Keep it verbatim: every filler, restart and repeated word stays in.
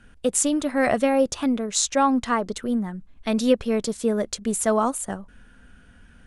It seemed to her a very tender, strong tie between them, and he appeared to feel it to be so also.